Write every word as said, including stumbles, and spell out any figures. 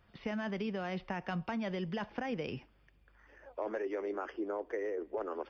se han adherido a esta campaña del Black Friday? Hombre, yo me imagino que, bueno, nos